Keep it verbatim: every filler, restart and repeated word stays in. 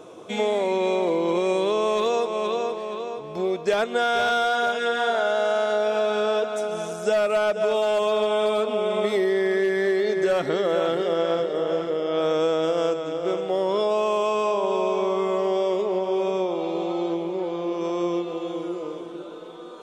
بودنت ضربان میدهد به ما.